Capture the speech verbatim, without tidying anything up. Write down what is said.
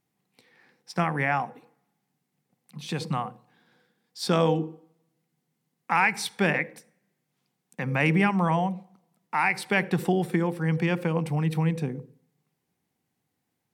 It's not reality. It's just not. So I expect, and maybe I'm wrong, I expect a full field for N P F L in twenty twenty-two.